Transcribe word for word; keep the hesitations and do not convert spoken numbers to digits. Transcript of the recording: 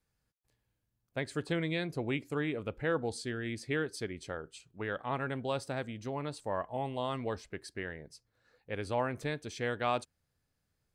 Thanks for tuning in to week three of the Parable series here at City Church. We are honored and blessed to have you join us for our online worship experience. It is our intent to share God's